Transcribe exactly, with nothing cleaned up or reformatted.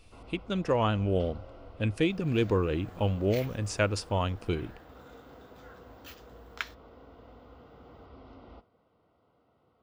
Keep them dry and warm, and feed them liberally on warm and satisfying food.